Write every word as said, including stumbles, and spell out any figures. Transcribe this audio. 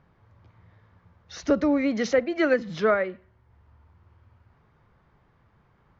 что ты увидишь обиделась джой